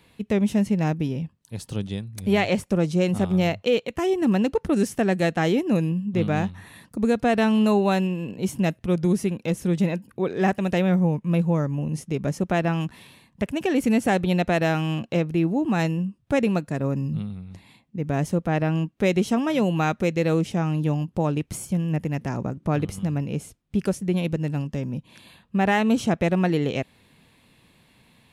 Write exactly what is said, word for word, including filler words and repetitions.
term siyang sinabi eh. Estrogen? Yeah, yeah estrogen. Sabi uh, niya, eh, eh tayo naman, nagpo-produce talaga tayo nun, di ba? Mm. Kumbaga parang no one is not producing estrogen at lahat naman tayo may, may hormones, di ba? So parang, technically, sinasabi niya na parang every woman pwedeng magkaroon. Mm. Di ba? So parang pwede siyang mayoma, pwede raw siyang yung polyps, yung na tinatawag. Polyps mm. naman is, P C O S din yung iba na lang term eh. Marami siya, pero maliliit.